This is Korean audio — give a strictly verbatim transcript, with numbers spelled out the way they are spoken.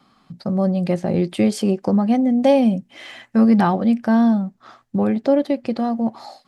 부모님께서 일주일씩 입고 막 했는데 여기 나오니까 멀리 떨어져 있기도 하고 어,